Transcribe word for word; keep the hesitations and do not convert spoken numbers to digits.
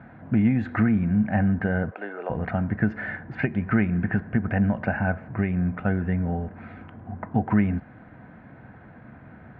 We use green and uh, blue a lot of the time, because particularly green, because people tend not to have green clothing or or, or green